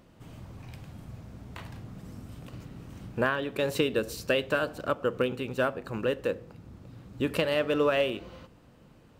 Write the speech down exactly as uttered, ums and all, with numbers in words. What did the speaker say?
Now you can see the status of the printing job is completed. You can evaluate